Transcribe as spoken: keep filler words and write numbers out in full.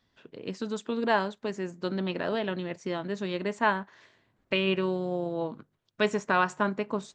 estos dos posgrados, pues es donde me gradué, la universidad donde soy egresada, pero pues está bastante costoso.